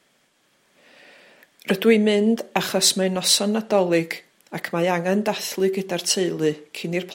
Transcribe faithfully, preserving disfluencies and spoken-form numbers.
Rydw i'n mynd achos mae noson Nadolig ac mae angen dathlu gyda'r teulu cyn i'r